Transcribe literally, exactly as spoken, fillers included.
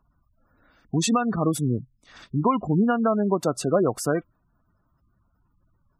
무심한 가로수님, 이걸 고민한다는 것 자체가 역사의